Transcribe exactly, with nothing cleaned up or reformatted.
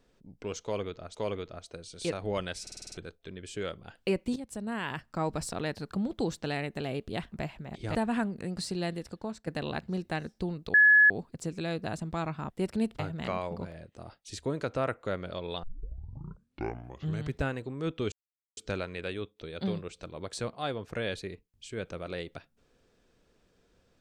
plus kolmekymmentä asteisessa ja huoneessa sytytetty niin syömään. Ja tiedätkö nää kaupassa olijat, jotka mutustelee niitä leipiä pehmeä. Pitää vähän niin kuin silleen, tiedätkö, kosketella, että miltä nyt tuntuu, että sieltä löytää sen parhaan. Tiedätkö niitä pehmeä? Ai kauheeta. Niin siis kuinka tarkkoja me ollaan? Mm. Me pitää niin kuin mutustella niitä juttuja ja tunnustella, mm. vaikka se on aivan freesi syötävä leipä.